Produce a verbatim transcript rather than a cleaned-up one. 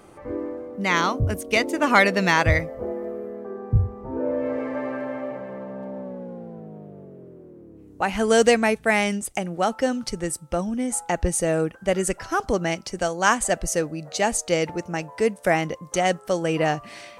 Now, let's get to the heart of the matter. Why, hello there, my friends, and welcome to this bonus episode that is a complement to the last episode we just did with my good friend, Deb Fileta.